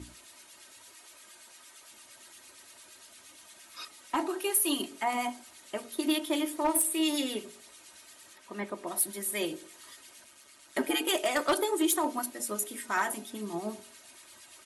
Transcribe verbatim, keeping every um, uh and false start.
É porque, assim, é, eu queria que ele fosse... Como é que eu posso dizer? Eu queria que... Eu, eu tenho visto algumas pessoas que fazem, que montam,